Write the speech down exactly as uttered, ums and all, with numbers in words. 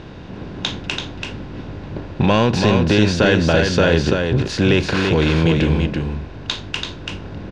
Mountain dey side by side with lake for e middle.